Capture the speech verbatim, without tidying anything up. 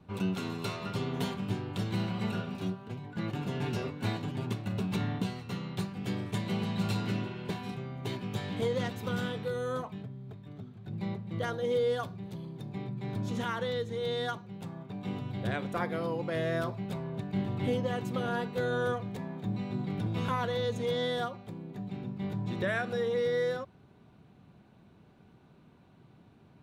Hey, that's my girl down the hill. She's hot as hell. Have a Taco Bell. Hey, that's my girl, hot as hell. She's down the hill.